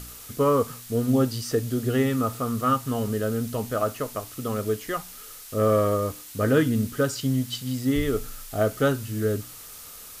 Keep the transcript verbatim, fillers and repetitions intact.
Je sais pas, bon, moi dix-sept degrés, ma femme vingt, non, on met la même température partout dans la voiture. Euh, bah là, il y a une place inutilisée euh, à la place du...